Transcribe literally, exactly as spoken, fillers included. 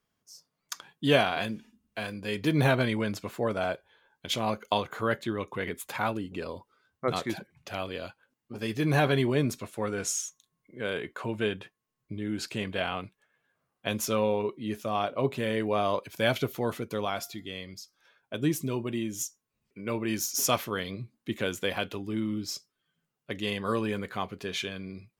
Yeah, and and they didn't have any wins before that. And Sean, I'll, I'll correct you real quick. It's Tallygill, oh, not T- Talia. But they didn't have any wins before this uh, COVID news came down. And so you thought, okay, well, if they have to forfeit their last two games, at least nobody's nobody's suffering because they had to lose a game early in the competition